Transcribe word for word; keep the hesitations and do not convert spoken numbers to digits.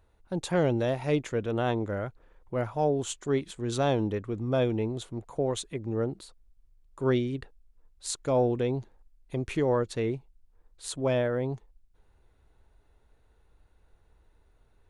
and turn their hatred and anger where whole streets resounded with moanings from coarse ignorance, greed, scolding, impurity, swearing.